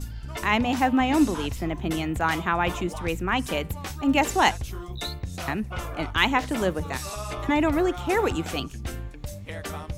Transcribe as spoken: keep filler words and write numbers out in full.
I may have my own beliefs and opinions on how I choose to raise my kids, and guess what? And I have to live with them. And I don't really care what you think.